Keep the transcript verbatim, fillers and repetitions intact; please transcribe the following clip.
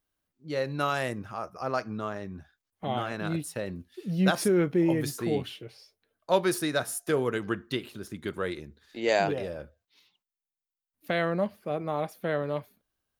Yeah, nine. I, I like nine. All nine right, out you, of ten. You that's two are being cautious. Obviously, that's still a ridiculously good rating. Yeah. Yeah. yeah. Fair enough. Uh, no, that's fair enough.